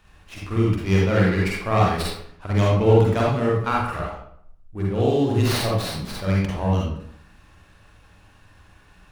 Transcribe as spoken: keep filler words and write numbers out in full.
She proved to be a very rich prize, having on board the governor of Accra, with all his substance going to Holland.